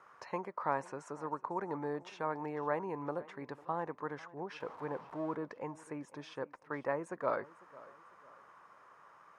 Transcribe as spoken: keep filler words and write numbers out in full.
Tanker crisis as a recording emerged showing the Iranian military defied a British warship when it boarded and seized a ship three days ago.